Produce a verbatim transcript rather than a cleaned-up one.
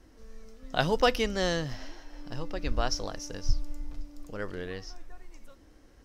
I hope I can, uh, I hope I can bastilize this. Whatever it is.